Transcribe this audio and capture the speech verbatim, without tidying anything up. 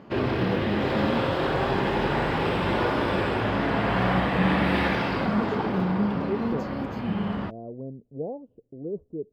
When Walsh listed